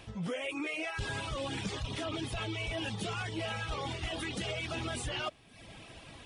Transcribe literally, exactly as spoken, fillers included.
Bring me out, come and find me in the dark now, every day by myself.